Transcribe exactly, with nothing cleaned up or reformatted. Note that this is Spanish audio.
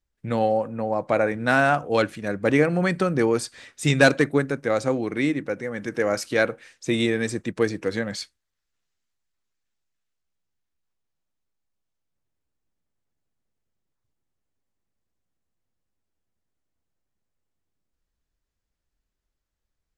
no, no va a parar en nada o al final va a llegar un momento donde vos, sin darte cuenta, te vas a aburrir y prácticamente te vas a asquear seguir en ese tipo de situaciones.